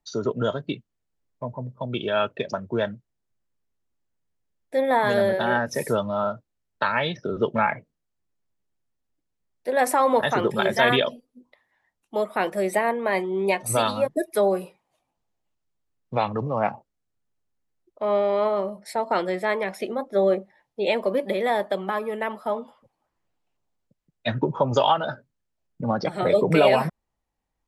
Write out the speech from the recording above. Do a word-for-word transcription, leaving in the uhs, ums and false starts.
sử dụng được ấy chị, không không không bị ờ, kiện bản quyền, tức nên là người là ta sẽ thường ờ, tái sử dụng lại, tức là sau một tái sử khoảng dụng thời lại giai gian điệu. một khoảng thời gian mà nhạc sĩ Vâng, mất rồi. vâng đúng rồi ạ. Ờ, sau khoảng thời gian nhạc sĩ mất rồi thì em có biết đấy là tầm bao nhiêu năm không? Em cũng không rõ nữa, nhưng mà chắc Ờ, phải ok cũng lâu ạ. lắm.